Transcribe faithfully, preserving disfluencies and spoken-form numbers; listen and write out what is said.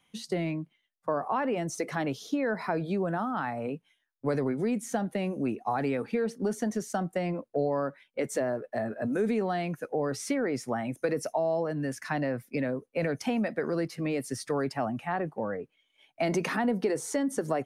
interesting for our audience to kind of hear how you and I, whether we read something, we audio hear, listen to something, or it's a, a, a movie length or a series length, but it's all in this kind of, you know, entertainment, but really to me, it's a storytelling category. And to kind of get a sense of like